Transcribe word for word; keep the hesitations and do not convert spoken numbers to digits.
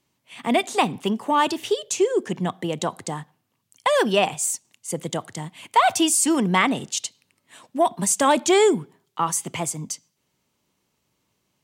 and at length inquired if he too could not be a doctor. "Oh, yes," said the doctor, "that is soon managed." "What must I do?" asked the peasant.